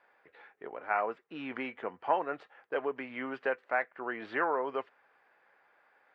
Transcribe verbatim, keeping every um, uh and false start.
It would house E V components that would be used at Factory Zero, the